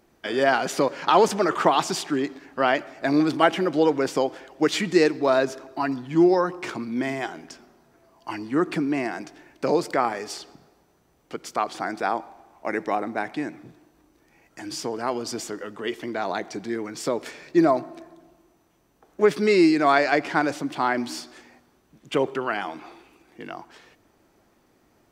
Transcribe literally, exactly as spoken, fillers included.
Yeah, so I was going to cross the street, right? And when it was my turn to blow the whistle, what you did was on your command, on your command, those guys put stop signs out or they brought them back in. And so that was just a, a great thing that I like to do. And so, you know, with me, you know, I, I kind of sometimes joked around, you know.